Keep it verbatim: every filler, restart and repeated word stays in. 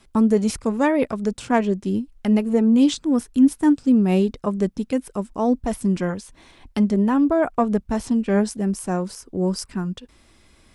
On the discovery of the tragedy, an examination was instantly made of the tickets of all passengers, and the number of the passengers themselves was counted.